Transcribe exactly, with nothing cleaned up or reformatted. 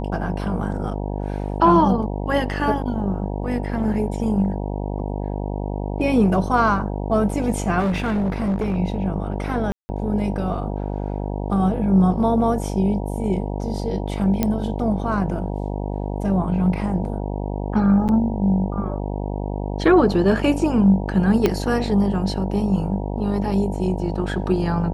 把它看完了。然后哦，我也看了，我也看了《黑镜》。电影的话，我都记不起来我上一部看电影是什么了。看了一部那个呃什么《猫猫奇遇记》，就是全片都是动画的，在网上看的。啊，其实我觉得《黑镜》可能也算是那种小电影，因为它一集一集都是不一样的